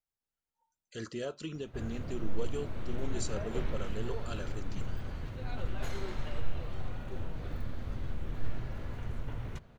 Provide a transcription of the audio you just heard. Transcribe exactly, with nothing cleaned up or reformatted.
El teatro independiente uruguayo tuvo un desarrollo paralelo al argentino.